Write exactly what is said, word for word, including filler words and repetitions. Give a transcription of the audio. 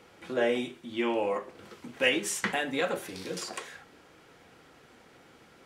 play your bass, and the other fingers